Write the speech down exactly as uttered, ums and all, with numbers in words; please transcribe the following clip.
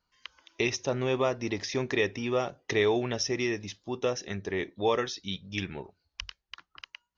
Esta nueva dirección creativa creó una serie de disputas entre Waters y Gilmour.